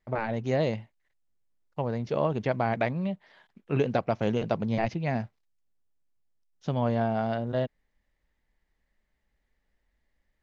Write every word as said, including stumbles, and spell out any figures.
bài này kia ấy, không phải dành chỗ kiểm tra bài đánh. Luyện tập là phải luyện tập ở nhà trước nha. Xong rồi à, lên